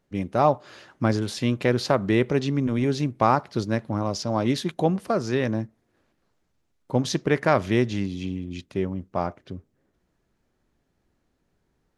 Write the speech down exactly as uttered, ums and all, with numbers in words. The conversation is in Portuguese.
ambiental, mas eu sim quero saber para diminuir os impactos, né, com relação a isso e como fazer, né? Como se precaver de, de, de ter um impacto.